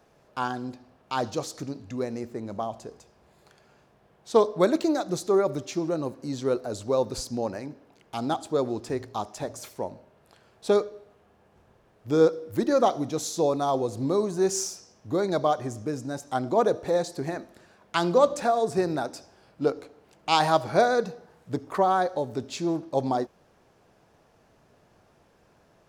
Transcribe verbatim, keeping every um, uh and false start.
and I just couldn't do anything about it. So we're looking at the story of the children of Israel as well this morning, and that's where we'll take our text from. So the video that we just saw now was Moses going about his business, and God appears to him. And God tells him that, look, I have heard the cry of the children of my